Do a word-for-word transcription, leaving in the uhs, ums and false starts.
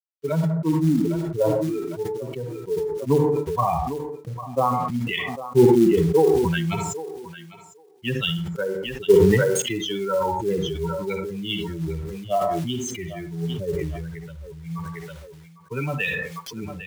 プラス B プラスポッドキャストの雑談にてトークイベントを行います。皆さん一回、皆さんね、スケジューラーを開いて、ろくがつにじゅうごにちにスケジュールを開いていただけたらと思います。これまで、これまで、